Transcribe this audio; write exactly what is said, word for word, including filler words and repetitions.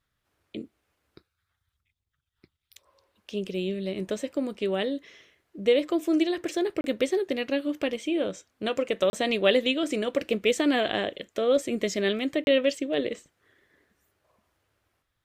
Qué increíble. Entonces como que igual debes confundir a las personas porque empiezan a tener rasgos parecidos. No porque todos sean iguales, digo, sino porque empiezan a, a todos intencionalmente a querer verse iguales.